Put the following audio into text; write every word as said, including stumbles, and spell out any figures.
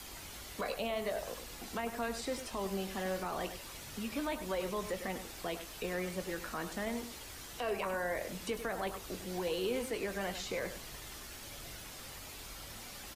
Right. And my coach just told me kind of about like, you can like label different like areas of your content. Oh yeah. Or different like ways that you're going to share